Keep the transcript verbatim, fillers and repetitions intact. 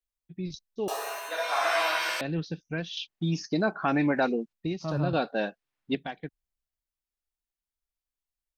Piece तो पहले उसे फ्रेश पीस के ना खाने में डालो, टेस्ट हाँ हाँ। अलग आता है। ये पैकेट